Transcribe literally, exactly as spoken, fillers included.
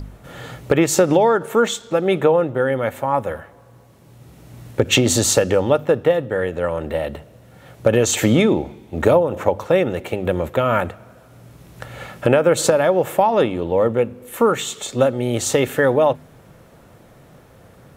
But he said, Lord, first let me go and bury my father. But Jesus said to him, let the dead bury their own dead. But as for you, go and proclaim the kingdom of God. Another said, I will follow you, Lord, but first let me say farewell.